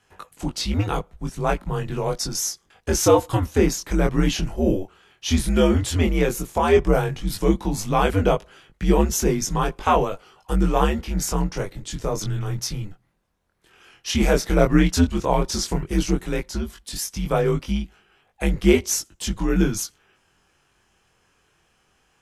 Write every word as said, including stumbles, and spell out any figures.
for teaming up with like-minded artists. A self-confessed collaboration whore, she's known to many as the firebrand whose vocals livened up Beyoncé's My Power on the Lion King soundtrack in two thousand nineteen. She has collaborated with artists from Ezra Collective to Steve Aoki and Ghetts to Gorillaz.